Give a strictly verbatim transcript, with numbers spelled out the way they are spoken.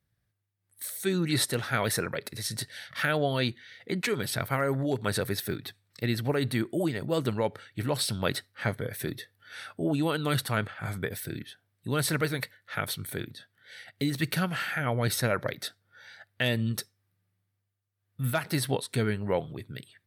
food is still how I celebrate. This is how I enjoy myself, how I reward myself is food. It is what I do. Oh, you know, well done, Rob. You've lost some weight. Have a bit of food. Oh, you want a nice time? Have a bit of food. You want to celebrate something? Have some food. It has become how I celebrate. And that is what's going wrong with me.